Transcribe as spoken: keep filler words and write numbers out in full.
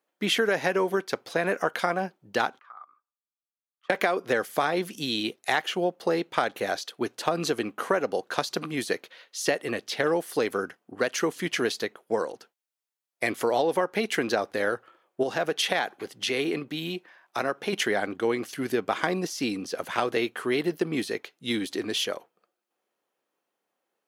be sure to head over to planet arcana dot com. Check out their five E actual play podcast with tons of incredible custom music set in a tarot-flavored, retro-futuristic world. And for all of our patrons out there, we'll have a chat with J and B on our Patreon going through the behind-the-scenes of how they created the music used in the show.